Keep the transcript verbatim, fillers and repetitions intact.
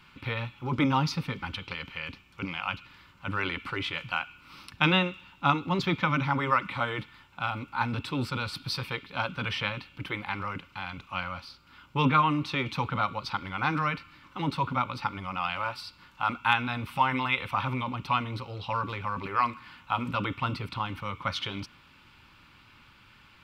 appear. It would be nice if it magically appeared, wouldn't it? I'd, I'd really appreciate that. And then um, once we've covered how we write code um, and the tools that are specific, uh, that are shared between Android and iOS, we'll go on to talk about what's happening on Android, and we'll talk about what's happening on iOS. Um, and then finally, if I haven't got my timings all horribly, horribly wrong, um, there'll be plenty of time for questions.